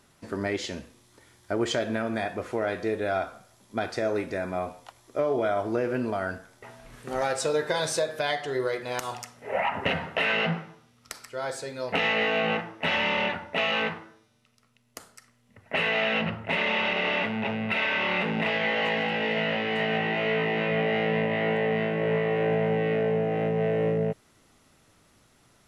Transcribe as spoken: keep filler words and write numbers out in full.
information. I wish I'd known that before I did uh, my tele demo. Oh well, live and learn. Alright, so they're kind of set factory right now. Dry signal.